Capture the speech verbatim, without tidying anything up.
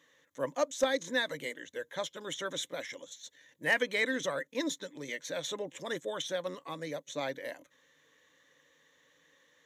From Upsides Navigators, their customer service specialists. Navigators are instantly accessible twenty-four seven on the Upside app.